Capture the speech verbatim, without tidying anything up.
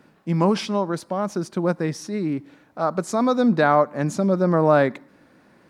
emotional responses to what they see, uh, but some of them doubt, and some of them are like,